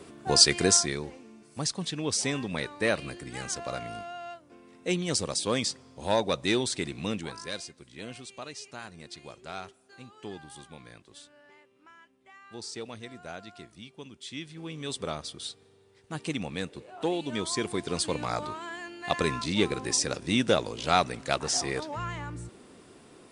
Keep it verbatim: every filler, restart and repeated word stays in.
Você cresceu, mas continua sendo uma eterna criança para mim. Em minhas orações, rogo a Deus que Ele mande um exército de anjos para estarem a te guardar em todos os momentos. Você é uma realidade que vi quando tive-o em meus braços. Naquele momento, todo o meu ser foi transformado. Aprendi a agradecer a vida alojada em cada ser.